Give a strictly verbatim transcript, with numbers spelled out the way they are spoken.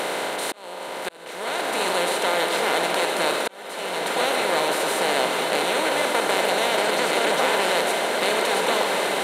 So the drug dealers started trying to get the thirteen and twelve year olds to sell. And you remember back in that, they just let them out of that. They would just go